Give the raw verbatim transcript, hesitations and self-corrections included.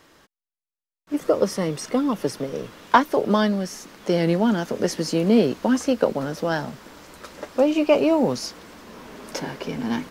You've got the same scarf as me. I thought mine was the only one. I thought this was unique. Why's he got one as well? Where did you get yours? Turkey and an egg.